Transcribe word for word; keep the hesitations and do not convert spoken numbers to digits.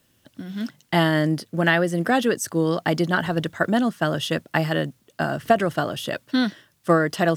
Mm-hmm. And when I was in graduate school, I did not have a departmental fellowship. I had a, a federal fellowship hmm. for Title